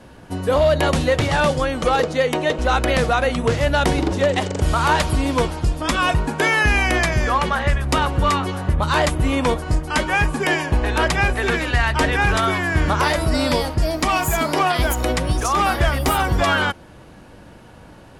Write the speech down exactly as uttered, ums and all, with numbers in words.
The whole level, Levy, I want Roger. You get dropping and Robert, you will end up in jail. My eyes team up. My eyes team. You're my heavy papa. My eyes team up. I can see. I can see. I can see. My eyes team up.